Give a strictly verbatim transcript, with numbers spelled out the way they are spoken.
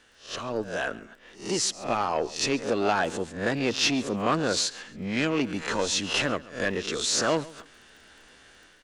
Shall then this bow take the life of many a chief among us merely because you cannot bend it yourself?